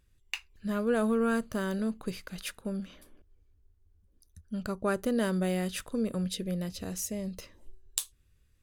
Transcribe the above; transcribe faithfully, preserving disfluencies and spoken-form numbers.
naaburiraho rwataano kuhika kikumi nkakwata enamba ya kikumi omu kibiina kya sente.